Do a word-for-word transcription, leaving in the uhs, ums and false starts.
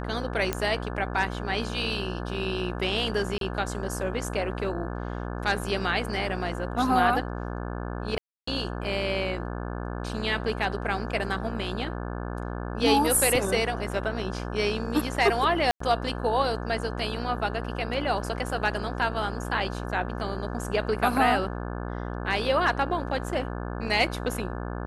ficando para Isaac, para a parte mais de, de vendas e customer service, que era o que eu fazia mais, né? Era mais acostumada. Uhum. E aí, é, tinha aplicado para um que era na Romênia. E aí Nossa. me ofereceram, exatamente. E aí me disseram, olha, tu aplicou, eu, mas eu tenho uma vaga aqui que é melhor. Só que essa vaga não tava lá no site, sabe? Então eu não consegui aplicar uhum. pra ela. Aí eu, ah, tá bom, pode ser. Né? Tipo assim,